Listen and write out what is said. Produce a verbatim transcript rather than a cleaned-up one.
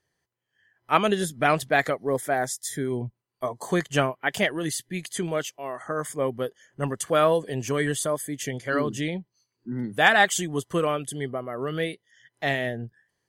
I'm going to just bounce back up real fast to a quick jump. I can't really speak too much on her flow, but number twelve, Enjoy Yourself featuring Karol mm. G. Mm. That actually was put on to me by my roommate, and